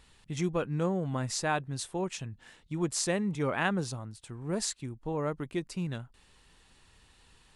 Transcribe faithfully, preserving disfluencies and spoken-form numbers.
Did you but know my sad misfortune, you would send your Amazons to rescue poor Abricotina."